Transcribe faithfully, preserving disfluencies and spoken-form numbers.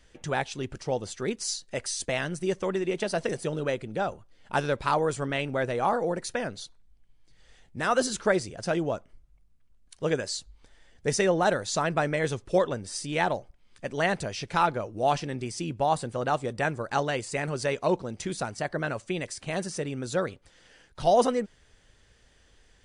to actually patrol the streets, expands the authority of the D H S. I think that's the only way it can go. Either their powers remain where they are or it expands. Now, this is crazy. I'll tell you what. Look at this. They say a letter signed by mayors of Portland, Seattle, Atlanta, Chicago, Washington, D C, Boston, Philadelphia, Denver, L A, San Jose, Oakland, Tucson, Sacramento, Phoenix, Kansas City, and Missouri calls on the